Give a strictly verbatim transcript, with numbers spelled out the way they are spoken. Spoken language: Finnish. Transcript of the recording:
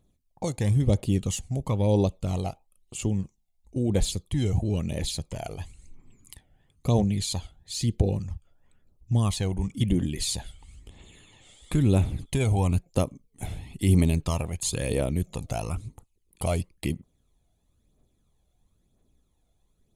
Oikein hyvä, kiitos. Mukava olla täällä sun uudessa työhuoneessa täällä kauniissa Sipoon maaseudun idyllissä. Kyllä, työhuonetta ihminen tarvitsee ja nyt on täällä kaikki